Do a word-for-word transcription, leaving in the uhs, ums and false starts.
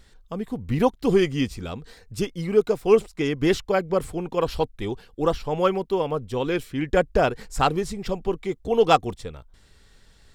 আমি খুব বিরক্ত হয়ে গিয়েছিলাম যে ইউরেকা ফোর্বসকে বেশ কয়েকবার ফোন করা সত্ত্বেও ওরা সময়মতো আমার জলের ফিল্টারটার সার্ভিসিং সম্পর্কে কোনও গা করছে না।